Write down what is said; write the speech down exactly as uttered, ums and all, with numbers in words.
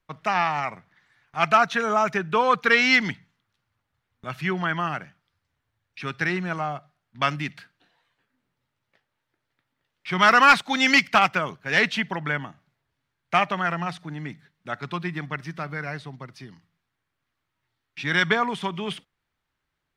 Tar. A dat celelalte două treimi la fiul mai mare și o treime la bandit. Și a mai rămas cu nimic tatăl, că de aici e problema. Tatăl a mai rămas cu nimic. Dacă tot e de împărțit averea, hai să o împărțim. Și rebelul s-a dus